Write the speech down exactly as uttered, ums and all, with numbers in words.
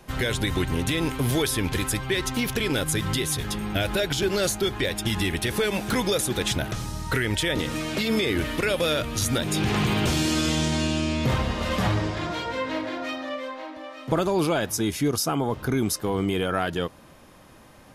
Каждый будний день в восемь тридцать пять и в тринадцать десять. А также на сто пять и девять эф эм круглосуточно. Крымчане имеют право знать. Продолжается эфир самого крымского в мире радио